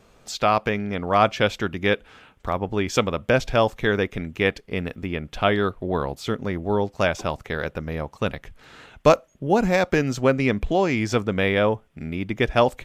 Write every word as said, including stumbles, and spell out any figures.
stopping in Rochester to get probably some of the best health care they can get in the entire world. Certainly world-class health care at the Mayo Clinic. But what happens when the employees of the Mayo need to get health